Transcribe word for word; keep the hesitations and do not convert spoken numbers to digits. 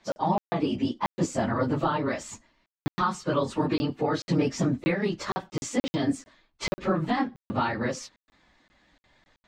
was already the epicenter of the virus. Hospitals were being forced to make some very tough decisions to prevent the virus